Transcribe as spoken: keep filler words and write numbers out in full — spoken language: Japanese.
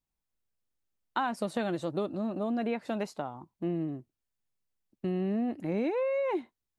ああ、そう、しょうがないでしょ。ど、ど、どんなリアクションでした？うん。うーん、ええ